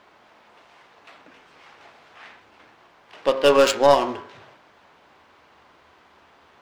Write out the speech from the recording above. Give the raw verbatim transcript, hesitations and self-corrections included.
But there was one